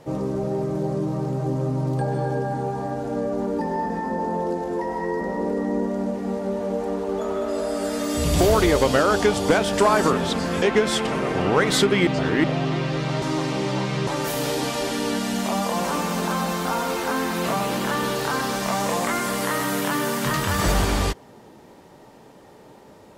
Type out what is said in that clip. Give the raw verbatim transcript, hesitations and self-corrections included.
forty of America's best drivers, biggest race of the year.